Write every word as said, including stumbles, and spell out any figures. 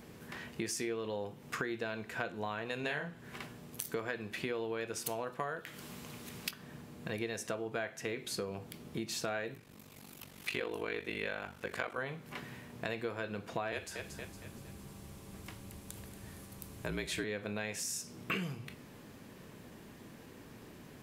You see a little pre-done cut line in there. Go ahead and peel away the smaller part. And again, it's double back tape, so each side peel away the, uh, the covering, and then go ahead and apply it. And make sure you have a nice